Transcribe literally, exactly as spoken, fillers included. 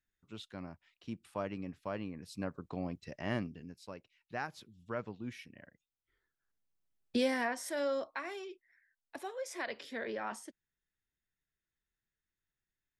just going to keep fighting and fighting, and it's never going to end. And it's like, that's revolutionary. Yeah. So I, I've always had a curiosity